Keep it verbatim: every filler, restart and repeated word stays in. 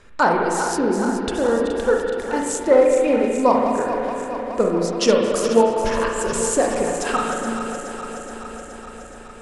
I'd as soon turn Turk as stay any longer. Those jokes won't pass a second time.